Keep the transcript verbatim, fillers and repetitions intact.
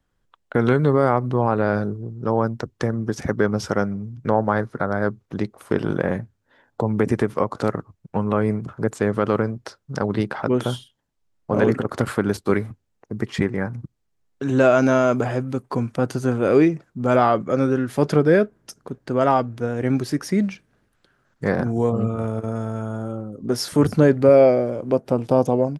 كلمني بقى يا عبدو على لو انت بتعمل بتحب مثلا نوع معين في الالعاب ليك في ال competitive اكتر اونلاين حاجات زي فالورنت او ليك حتى، بص، ولا ليك هقولك. اكتر في الستوري تحب تشيل يعني. لا، انا بحب الكومباتيتيف قوي. بلعب انا دي الفتره ديت كنت بلعب ريمبو سيكس سيج yeah. و مم. بس فورتنايت بقى بطلتها طبعا.